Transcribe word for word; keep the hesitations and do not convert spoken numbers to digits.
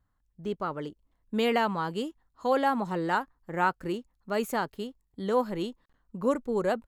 Deepavali: Mela Maghi, Hola mohalla, Rakhri, Vaisakhi, Lohri, குர்பூரப்,